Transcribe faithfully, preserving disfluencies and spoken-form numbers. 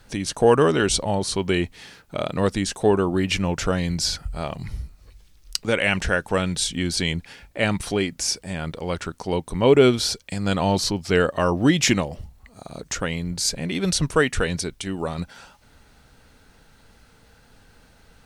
Northeast Corridor. There's also the uh, Northeast Corridor regional trains um, that Amtrak runs using Amfleets and electric locomotives. And then also there are regional uh, trains and even some freight trains that do run